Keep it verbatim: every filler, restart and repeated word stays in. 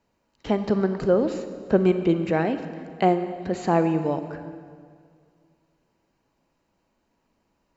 Cantonment Close, Pemimpin Drive, and Pesari Walk.